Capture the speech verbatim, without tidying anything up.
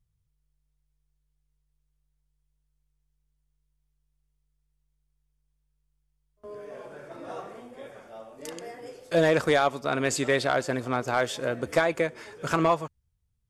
Een hele goede avond aan de mensen die deze uitzending vanuit huis uh, bekijken. We gaan hem over.